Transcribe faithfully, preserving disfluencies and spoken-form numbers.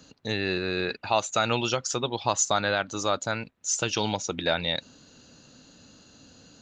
Ee, hastane olacaksa da bu hastanelerde zaten staj olmasa bile hani